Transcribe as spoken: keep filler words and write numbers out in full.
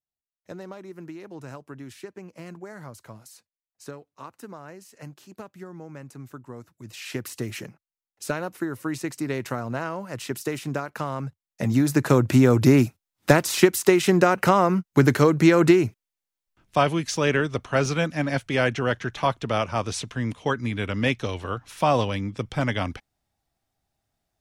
And they might even be able to help reduce shipping and warehouse costs. So optimize and keep up your momentum for growth with ShipStation. Sign up for your free sixty-day trial now at ship station dot com and use the code P O D. That's ship station dot com with the code P O D. Five weeks later, the president and F B I director talked about how the Supreme Court needed a makeover following the Pentagon.